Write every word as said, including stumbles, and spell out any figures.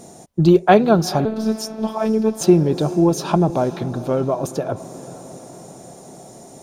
Die Eingangshalle besitzt noch ein über zehn Meter hohes Hammerbalkengewölbe aus der Ep.